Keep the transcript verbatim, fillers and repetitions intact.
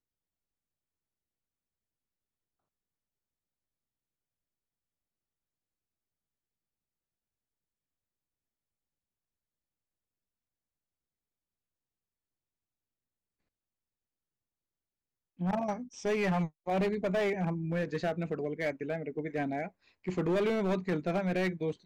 हाँ सही है। हमारे भी पता है, हम मैं जैसे आपने फुटबॉल का याद दिलाया, मेरे को भी ध्यान आया कि फुटबॉल भी मैं बहुत खेलता था। मेरा एक दोस्त